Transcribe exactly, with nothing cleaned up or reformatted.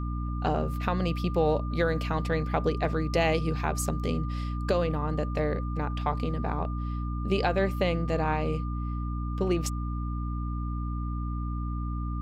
of how many people you're encountering probably every day who have something going on that they're not talking about. The other thing that I believe